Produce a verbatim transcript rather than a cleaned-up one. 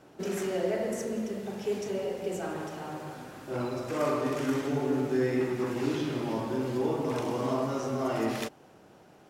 diese Lebensmittelpakete gesammelt haben. Насправді любов людей до ближнього один до одного, вона не знає.